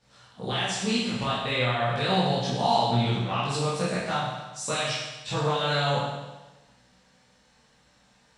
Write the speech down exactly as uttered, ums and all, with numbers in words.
last week, but they are available to all when you go to robbinswebsite dot com slash Toronto